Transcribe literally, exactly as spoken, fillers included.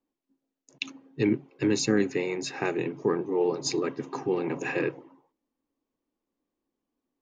Emissary vanes have an important role in selective cooling of the head.